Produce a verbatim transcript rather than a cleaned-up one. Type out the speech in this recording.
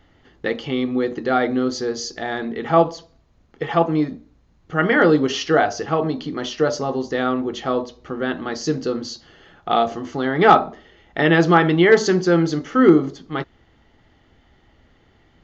that came with the diagnosis, and it helped it helped me primarily with stress. It helped me keep my stress levels down, which helped prevent my symptoms uh, from flaring up. And as my Meniere symptoms improved, my